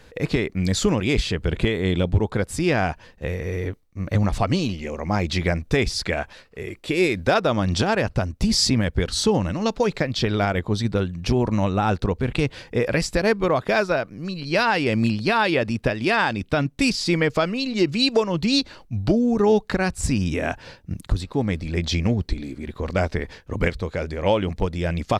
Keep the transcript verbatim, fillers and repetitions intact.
e che nessuno riesce, perché la burocrazia eh, è una famiglia ormai gigantesca eh, che dà da mangiare a tantissime persone. Non la puoi cancellare così dal giorno all'altro, perché eh, resterebbero a casa migliaia e migliaia di italiani. Tantissime famiglie vivono di burocrazia, così come di leggi inutili. Vi ricordate Roberto Calderoli un po' di anni fa